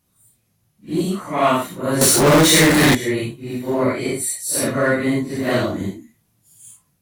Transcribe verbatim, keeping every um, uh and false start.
Beecroft was Wiltshire country before its suburban development.